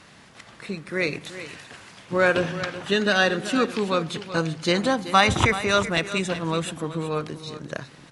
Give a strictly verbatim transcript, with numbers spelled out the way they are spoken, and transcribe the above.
Okay, great. We're at agenda item two, approval of, of agenda. Vice Chair Fields, may I please have a motion for approval of the agenda?